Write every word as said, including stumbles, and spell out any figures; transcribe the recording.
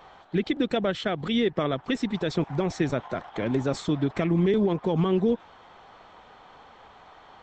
L'équipe de Kabacha a brillé par la précipitation dans ses attaques. Les assauts de Kaloumé ou encore Mango